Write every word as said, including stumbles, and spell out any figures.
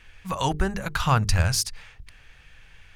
opened a contest